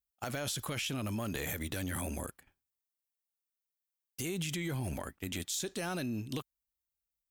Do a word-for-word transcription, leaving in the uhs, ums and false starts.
I've asked the question on a Monday, have you done your homework? Did you do your homework? Did you sit down and look